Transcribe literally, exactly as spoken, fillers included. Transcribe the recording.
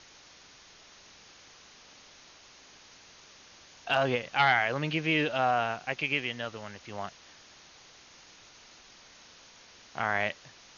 Okay, alright, let me give you, uh, I could give you another one if you want. Alright.